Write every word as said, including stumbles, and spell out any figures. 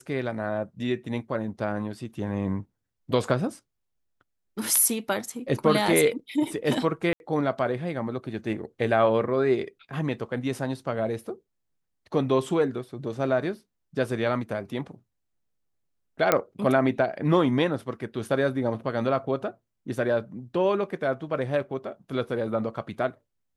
que de la nada di- tienen cuarenta años y tienen dos casas? Uf, sí, parce, Es ¿cómo le hacen? porque, sí, es porque con la pareja, digamos lo que yo te digo, el ahorro de, ay, me tocan diez años pagar esto, con dos sueldos, o dos salarios, ya sería la mitad del tiempo. Claro, con la mitad, no y menos, porque tú estarías, digamos, pagando la cuota y estarías, todo lo que te da tu pareja de cuota, te lo estarías dando a capital.